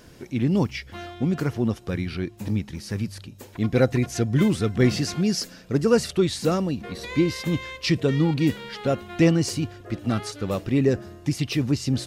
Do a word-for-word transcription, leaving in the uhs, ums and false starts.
или «Ночь». У микрофона в Париже Дмитрий Савицкий. Императрица блюза Бесси Смис родилась в той самой из песни Чаттануги, штат Теннесси, пятнадцатого апреля тысяча восемьсот